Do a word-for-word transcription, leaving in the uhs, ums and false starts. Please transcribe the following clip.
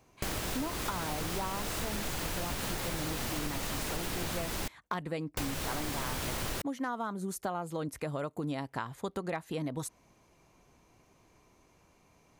No a já jsem byla přítomností naší soutěže adventní kalendáře. Možná vám zůstala z loňského roku nějaká fotografie nebo